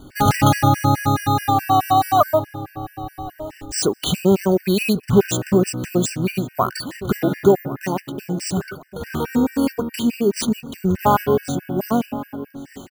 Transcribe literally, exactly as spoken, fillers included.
So can we push, push, push, we want to go, go back inside. Little kids making bottles of wine.